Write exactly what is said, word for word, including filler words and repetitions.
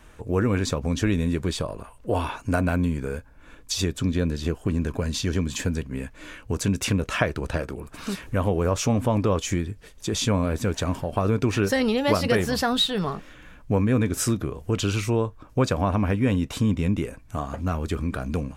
我认为是小朋友，确实年纪不小了。哇，男男女的这些中间的这些婚姻的关系，尤其我们圈子里面，我真的听了太多太多了。然后我要双方都要去，希望要讲好话，都是。所以你那边是个咨商室吗？我没有那个资格，我只是说我讲话他们还愿意听一点点啊，那我就很感动了。